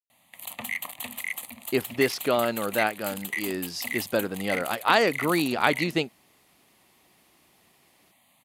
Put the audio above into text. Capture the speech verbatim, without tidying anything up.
if this gun or that gun is is better than the other. I, I agree. I do think